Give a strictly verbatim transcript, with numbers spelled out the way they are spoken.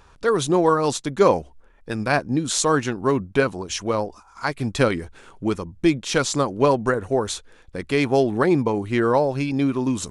There was nowhere else to go, and that new sergeant rode devilish well, I can tell you, with a big chestnut well-bred horse that gave old Rainbow here all he knew to lose him.